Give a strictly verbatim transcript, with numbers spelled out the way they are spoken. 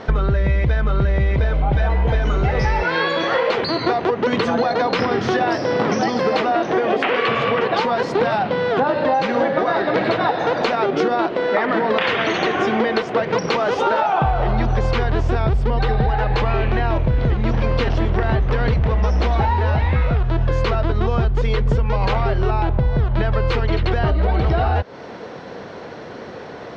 Family, family, fam, fam, family. Five, four, three, two, I got one shot. You lose the love and respect is where the trust stop. New work, top drop. I'm rolling fifteen minutes like a bus stop. And you can smell this how I'm smoking when I burn out. And you can catch me riding dirty, but my car not. It's love and loyalty into my heart lot. Never turn your back on the light.